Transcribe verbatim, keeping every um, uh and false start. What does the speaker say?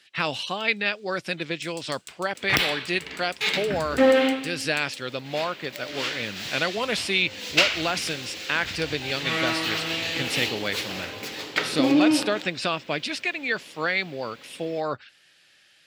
how high net worth individuals are prepping or did prep for disaster, the market that we're in. And I want to see what lessons active and young investors can take away from that. So let's start things off by just getting your framework for